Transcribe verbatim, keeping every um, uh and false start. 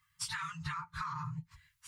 stone dot com